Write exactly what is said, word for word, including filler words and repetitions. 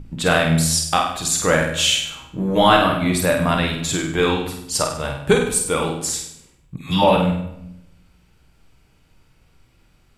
James up to scratch. Why not use that money to build something purpose-built, modern,